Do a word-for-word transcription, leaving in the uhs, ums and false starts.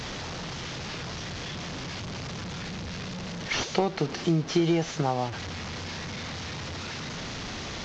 Что тут интересного?